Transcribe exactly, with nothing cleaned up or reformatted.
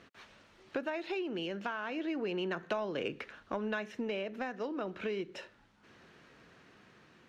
Byddai rheini yn dda i rywun i Nadolig, ond wnaeth neb feddwl mewn pryd.